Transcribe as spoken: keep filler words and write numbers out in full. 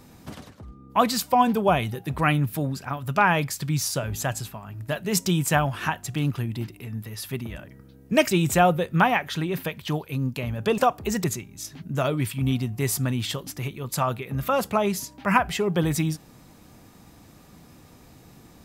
I just find the way that the grain falls out of the bags to be so satisfying that this detail had to be included in this video. Next detail that may actually affect your in-game ability up is abilities, though if you needed this many shots to hit your target in the first place, perhaps your abilities